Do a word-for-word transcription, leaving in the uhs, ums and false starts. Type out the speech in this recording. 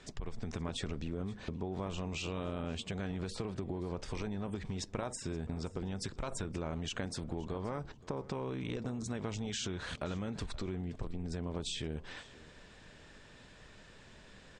Sporo w tym temacie robiłem, bo uważam, że ściąganie inwestorów do Głogowa, tworzenie nowych miejsc pracy, zapewniających pracę dla mieszkańców Głogowa, to, to jeden z najważniejszych elementów, którymi powinny zajmować się